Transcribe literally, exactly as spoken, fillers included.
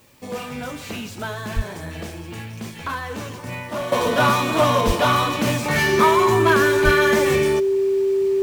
Well, no, she's mine. I would hold on, hold on with all my